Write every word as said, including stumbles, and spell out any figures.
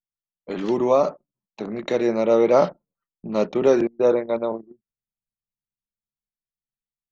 Helburua, teknikarien arabera, natura jendearengana hurbiltzea da.